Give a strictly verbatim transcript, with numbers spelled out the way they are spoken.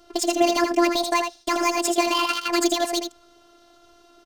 But you just really don't want to go on Facebook. Don't want to just go there. I want you to sleep.